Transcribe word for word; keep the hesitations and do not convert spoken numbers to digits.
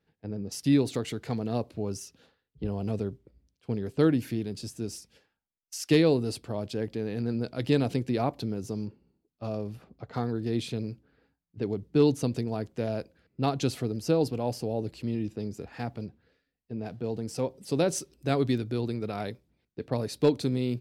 And then the steel structure coming up was, you know, another twenty or thirty feet. And just this scale of this project. And, and then the, again, I think the optimism of a congregation that would build something like that, not just for themselves, but also all the community things that happen in that building. So, so that's, that would be the building that I, that probably spoke to me